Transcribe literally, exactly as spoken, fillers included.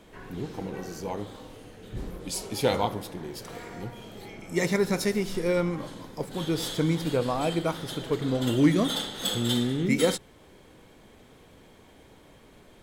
So kann man also sagen, ist, ist ja erwartungsgemäß. Ne? Ja, ich hatte tatsächlich ähm, aufgrund des Termins mit der Wahl gedacht, es wird heute Morgen ruhiger. Mhm. Die erste